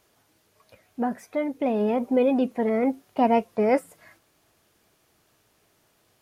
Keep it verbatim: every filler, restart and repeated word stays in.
Buxton played many different characters.